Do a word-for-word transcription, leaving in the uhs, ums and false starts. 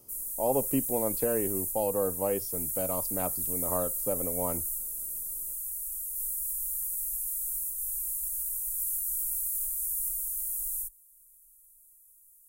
all the people in Ontario who followed our advice and bet Auston Matthews to win the Hart seven to one.